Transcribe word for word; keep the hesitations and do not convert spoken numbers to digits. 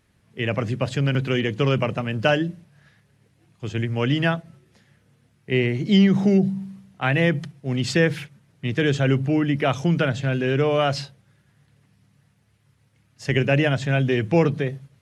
eh, la participación de nuestro director departamental, José Luis Molina, eh, INJU, ANEP, UNICEF, Ministerio de Salud Pública, Junta Nacional de Drogas, Secretaría Nacional de Deporte,